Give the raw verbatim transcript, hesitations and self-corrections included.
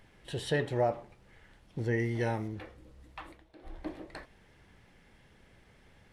to centre up the um,